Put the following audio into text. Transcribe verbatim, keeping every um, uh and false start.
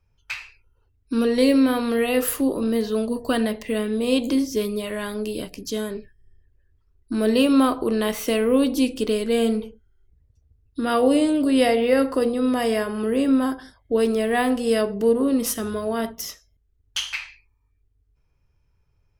Mlima mrefu umezungukwa na piramidi zenye rangi ya kijani. Mlima una theluji kileleni. Mawingu yaliyoko nyuma ya mlima wenye rangi ya buluu ni samawati.